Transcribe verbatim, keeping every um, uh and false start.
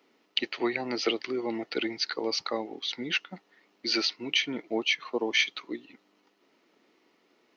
І твоя незрадлива материнська ласкава усмішка, і засмучені очі хороші твої.